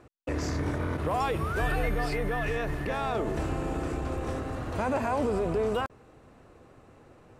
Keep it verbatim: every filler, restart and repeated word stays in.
Right, got you, got you, got you, go! How the hell does it do that?